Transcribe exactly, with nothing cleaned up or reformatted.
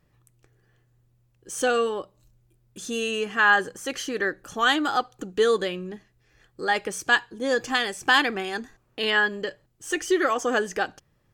So he has six shooter climb up the building like a sp- little tiny Spider-Man. And six shooter also has got